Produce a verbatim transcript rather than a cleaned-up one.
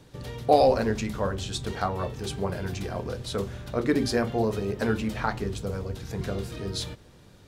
all energy cards just to power up this one energy outlet. So a good example of an energy package that I like to think of is